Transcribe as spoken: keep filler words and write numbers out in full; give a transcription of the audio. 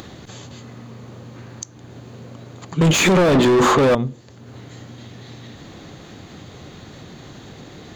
включи радио фм